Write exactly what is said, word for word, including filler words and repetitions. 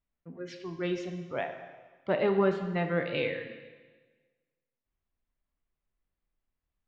It was for Raisin Bran, but it was never aired.